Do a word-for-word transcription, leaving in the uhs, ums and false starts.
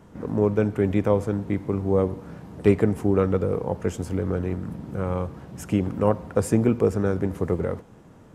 More than twenty thousand people who have taken food under the Operation Suleimani uh, scheme. Not a single person has been photographed.